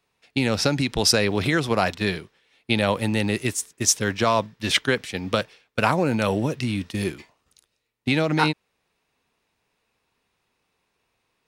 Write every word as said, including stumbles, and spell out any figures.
You know, some people say, well, here's what I do, you know, and then it's, it's their job description, but, but I want to know, what do you do? Do you know what I mean?